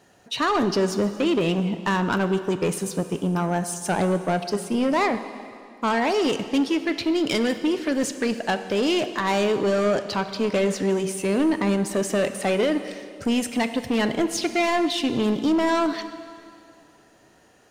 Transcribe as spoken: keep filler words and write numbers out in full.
challenges with dating um, on a weekly basis with the email list. So I would love to see you there. All right, thank you for tuning in with me for this brief update. I will talk to you guys really soon. I am so, so excited. Please connect with me on Instagram, shoot me an email.